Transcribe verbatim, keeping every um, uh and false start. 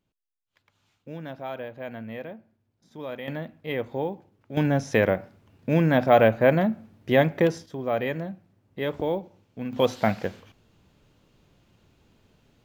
Una rara rana nera sull'arena errò una sera. Una rara rana bianca sull'arena errò un po' stanca.